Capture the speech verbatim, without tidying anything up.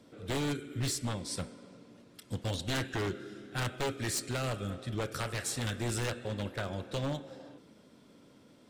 de Huysmans. On pense bien qu'un peuple esclave qui doit traverser un désert pendant quarante ans,